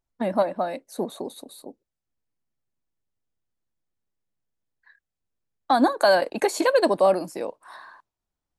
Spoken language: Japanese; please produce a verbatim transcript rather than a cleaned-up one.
はいはいはい。そうそうそうそう。あ、なんか、一回調べたことあるんですよ。